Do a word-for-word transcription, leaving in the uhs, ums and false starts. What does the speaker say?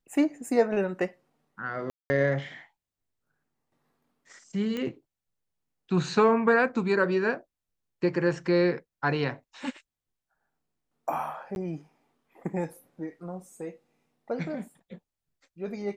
Sí, sí, sí, adelante. A ver, si tu sombra tuviera vida, ¿qué crees que haría? Ay, este, no sé. Tal vez yo diría